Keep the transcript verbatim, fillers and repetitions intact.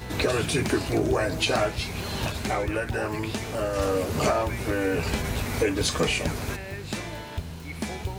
security people who are in charge, I will let them uh, have uh, a discussion.